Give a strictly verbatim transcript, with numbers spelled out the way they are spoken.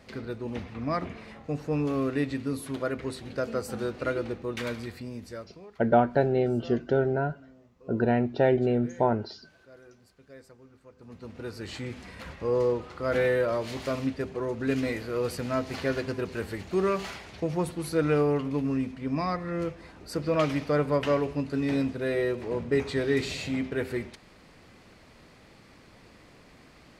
Către domnul primar, conform legii, dânsul are posibilitatea să retragă de pe ordinea de zi fiind inițiator. A daughter named Juturna, a grandchild named Fons. Despre care s-a vorbit foarte mult în presă și uh, care a avut anumite probleme uh, semnate chiar de către prefectură. Conform spuselor domnului primar, săptămâna viitoare va avea loc o întâlnire între B C R și prefectură.